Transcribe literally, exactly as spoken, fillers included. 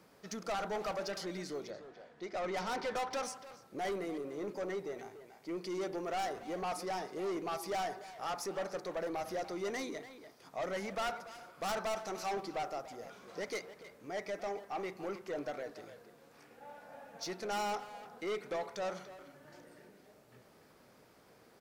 Institute का अरबों का बजट रिलीज हो जाए, ठीक है, और यहाँ के डॉक्टर्स नहीं नहीं नहीं, नहीं इनको नहीं देना है क्योंकि ये गुमराह है, ये माफिया है, ये माफिया है, आपसे बढ़कर तो बड़े माफिया तो ये नहीं है। और रही बात, बार बार तनख्वाहों की बात आती है, देखिए मैं कहता हूँ हम एक मुल्क के अंदर रहते हैं, जितना एक डॉक्टर